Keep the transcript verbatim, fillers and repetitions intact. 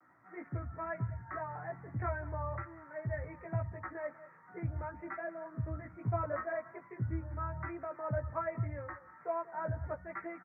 Nicht befreit, klar, es ist kein Morgen, ey, der ekelhafte Knecht. Ziegenmann schiebt Bälle und schon ist die Falle weg. Gib den Ziegenmann lieber mal als Freibier. Dort alles, was der Krieg